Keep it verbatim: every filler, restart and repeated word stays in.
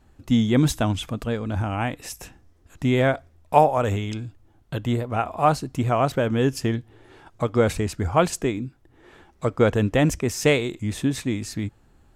de hjemmestavnsfordrevne har rejst. De er over det hele. Og de, var også, de har også været med til at gøre Slesvig-Holsten og gøre den danske sag i Sydslesvig